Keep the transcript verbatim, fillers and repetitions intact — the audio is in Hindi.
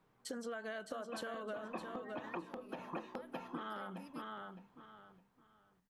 लगाया तो अच्छा होगा। हाँ हाँ हाँ।